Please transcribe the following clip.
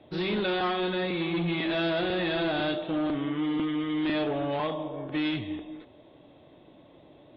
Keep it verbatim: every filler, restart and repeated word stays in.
نزل عليه آيات من ربه